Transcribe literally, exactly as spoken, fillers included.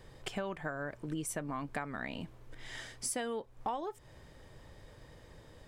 killed her, Lisa Montgomery. So all of